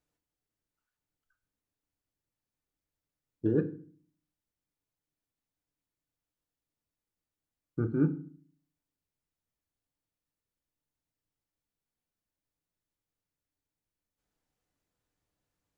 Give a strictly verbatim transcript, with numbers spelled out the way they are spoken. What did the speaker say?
Sì. Mhm.